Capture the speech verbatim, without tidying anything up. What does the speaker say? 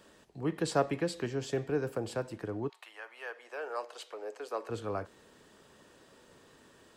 Vull que sàpigues que jo sempre he defensat i cregut que hi havia vida en altres planetes d'altres galàxies.